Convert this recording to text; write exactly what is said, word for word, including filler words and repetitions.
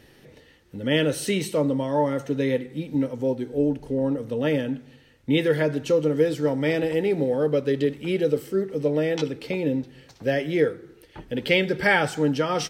And the manna ceased on the morrow after they had eaten of all the old corn of the land. Neither had the children of Israel manna any more, but they did eat of the fruit of the land of the Canaan that year. And it came to pass, when Joshua